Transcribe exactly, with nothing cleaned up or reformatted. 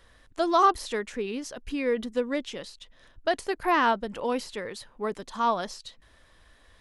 The lobster trees appeared the richest, but the crab and oysters were the tallest.